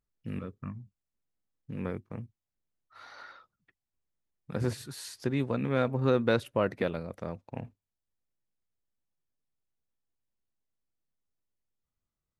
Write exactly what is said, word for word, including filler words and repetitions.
बिल्कुल। बिल्कुल। वैसे स- स्त्री वन में आपको बेस्ट पार्ट क्या लगा था आपको?